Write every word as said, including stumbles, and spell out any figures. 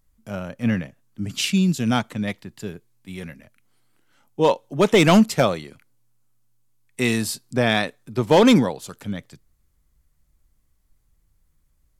uh, internet. The machines are not connected to the internet. Well, what they don't tell you is that the voting rolls are connected